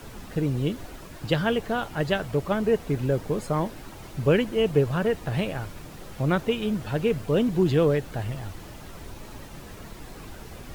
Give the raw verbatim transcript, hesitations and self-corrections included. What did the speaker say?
ᱟᱹᱠᱷᱨᱤᱧᱤᱡ ᱡᱟᱦᱟᱸ ᱞᱮᱠᱟ ᱟᱡᱟᱜ ᱫᱚᱠᱟᱱ ᱨᱮ ᱛᱤᱨᱞᱟᱹ ᱠᱚ ᱥᱟᱶ ᱵᱟᱹᱲᱤᱡ ᱮ ᱵᱮᱣᱦᱟᱨᱮᱫ ᱛᱟᱦᱮᱸᱜᱼᱟ ᱚᱱᱟᱛᱮ ᱤᱧ ᱵᱷᱟᱜᱮ ᱵᱟᱹᱧ ᱵᱩᱡᱷᱟᱹᱣ ᱮᱫ ᱛᱟᱦᱮᱸᱜᱼᱟ ᱾